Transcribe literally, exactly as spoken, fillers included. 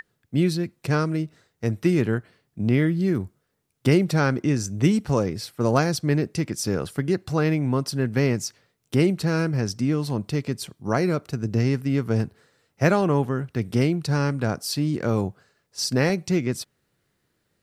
music, comedy, and theater near you. Game Time is the place for the last-minute ticket sales. Forget planning months in advance. Game Time has deals on tickets right up to the day of the event. Head on over to game time dot co. Snag tickets.